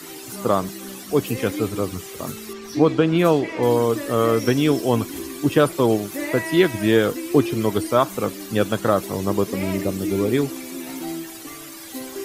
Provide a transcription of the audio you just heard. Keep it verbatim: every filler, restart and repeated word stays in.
стран. Очень часто из разных стран. Вот Даниил, э, э, Даниил, он участвовал в статье, где очень много соавторов, неоднократно он об этом недавно говорил.